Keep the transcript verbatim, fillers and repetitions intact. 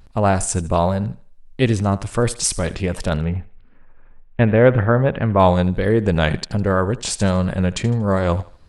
Alas, said Balin, it is not the first despite he hath done me. And there the hermit and Balin buried the knight under a rich stone and a tomb royal.